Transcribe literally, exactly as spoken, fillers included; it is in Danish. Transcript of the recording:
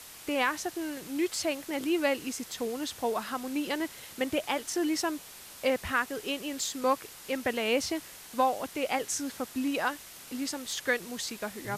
det er sådan nytænkende alligevel i sit tonesprog og harmonierne, men det er altid ligesom øh, pakket ind i en smuk emballage, hvor det altid forbliver ligesom skøn musik at høre